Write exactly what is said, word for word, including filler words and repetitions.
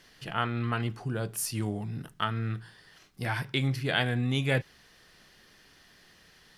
an Manipulation, an ja, irgendwie eine negative